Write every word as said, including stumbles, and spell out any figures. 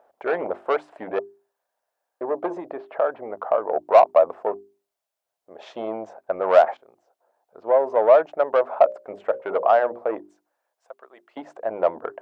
During the first few days, they were busy discharging the cargo brought by the float, the machines, and the rations, as well as a large number of huts constructed of iron plates, separately pieced and numbered.